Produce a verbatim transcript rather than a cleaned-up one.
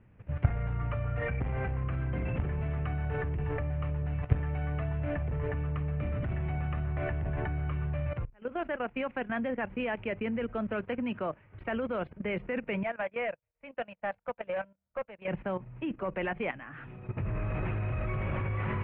Saludos de Rocío Fernández García, que atiende el control técnico. Saludos de Esther Peñal Bayer. Sintonizad Cope León, Cope Bierzo y Cope Laciana.